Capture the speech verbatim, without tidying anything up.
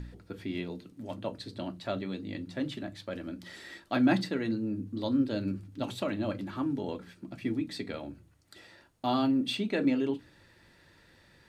the field, what doctors don't tell you in the intention experiment. I met her in London, no, sorry, no, in Hamburg a few weeks ago, and she gave me a little